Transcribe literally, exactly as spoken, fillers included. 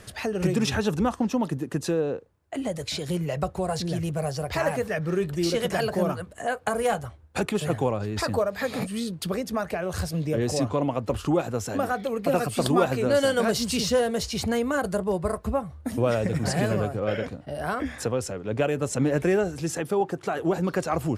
بحال الرجبي كديروا شي حاجه في دماغكم نتوما كت لا داكشي غير لعبه كره كيليبر راك بحال كتلعب الرجبي ولا كتلعب الكره الرياضه بحال كيفاش بحال الكره هي بحال الكره بحال كتجي تبغي تماركي على الخصم ديال الكره هي الكره ما غضربش الواحد اصاحبي ما غضربش الواحد لا لا لا ما شتيش ما شتيش نيمار ضربوه بالركبه فوالا هذاك مسكين هذاك هذاك صافي صعيب لا كاع رياضه صعيبه هاد الرياضه اللي صعيب فيها هو كتطلع واحد ما كتعرفوش